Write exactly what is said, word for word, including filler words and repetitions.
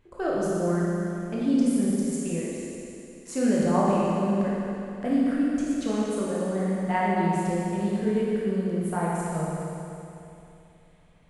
Quilt was born, and he dismissed his fears. Soon the doll baby whimpered, but he creaked his joints a little, and that amused him, and he hooted and cooed inside his coat.